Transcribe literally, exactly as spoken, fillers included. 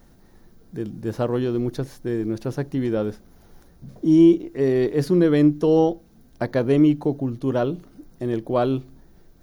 del desarrollo de muchas de nuestras actividades. Y eh, es un evento académico-cultural en el cual